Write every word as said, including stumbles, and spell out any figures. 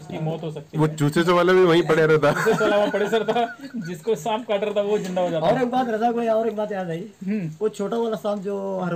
मौत हो सकती है। वो चूसे से वाला भी वहीं पड़े रहता, चूसे से वाला पड़े सर था, जिसको सांप काट रहा था वो जिंदा हो जाता। और एक बात रजा को और एक बात याद आई, वो छोटा वाला सांप जो